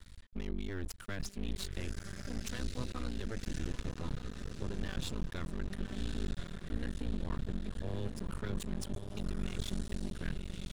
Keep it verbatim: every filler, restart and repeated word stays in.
may rear its crest in each state and trample upon the liberties of the people, while the national government can conclude nothing more than beholds encroachments with indignation and regret.